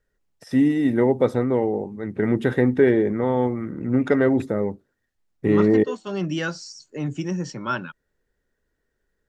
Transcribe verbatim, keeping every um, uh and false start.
Sí, y luego pasando entre mucha gente, no, nunca me ha gustado. Y más que Eh, todo son en días, en fines de semana.